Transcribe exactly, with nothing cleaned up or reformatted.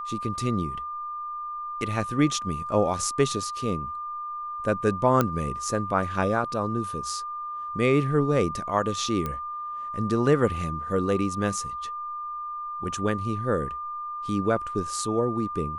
She continued, "It hath reached me, O auspicious king, that the bondmaid sent by Hayat al-Nufus made her way to Ardashir and delivered him her lady's message, which when he heard, he wept with sore weeping